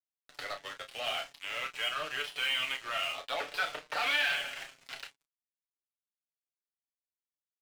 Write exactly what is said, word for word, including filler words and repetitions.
You're not going to fly. No, General, you're staying on the ground. Now, don't... Uh, come in!